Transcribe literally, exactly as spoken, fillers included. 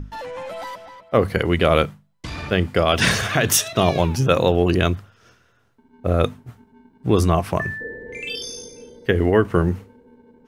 Okay, we got it. Thank God. I did not want to do that level again. That was not fun. Okay, warp room.